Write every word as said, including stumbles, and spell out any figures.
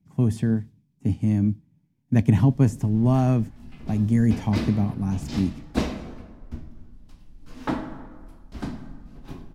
closer to him, that can help us to love like Gary talked about last week.